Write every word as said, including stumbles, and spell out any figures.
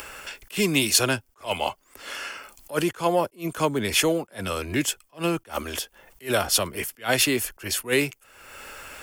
Kineserne kommer. Og de kommer i en kombination af noget nyt og noget gammelt. Eller som F B I-chef Chris Wray